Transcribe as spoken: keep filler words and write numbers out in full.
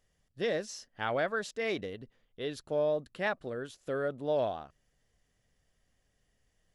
This, however stated, is called Kepler's third law.